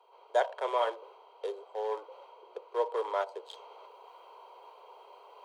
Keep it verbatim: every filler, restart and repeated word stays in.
That command is hold the proper message.